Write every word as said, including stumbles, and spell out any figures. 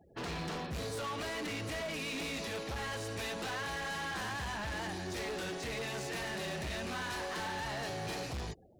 So many days you passed me by, till the tears standing in my eyes.